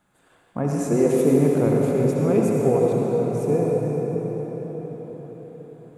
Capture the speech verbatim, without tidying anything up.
Mas isso aí é feio, né, cara? Feio. Isso não é esporte, né, cara? Isso é